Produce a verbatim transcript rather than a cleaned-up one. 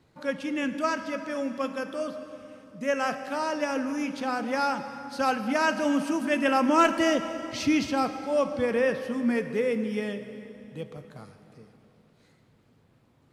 Că cine întoarce pe un păcătos de la calea lui cea rea, salvează un suflet de la moarte și își acopere sumedenie de păcat.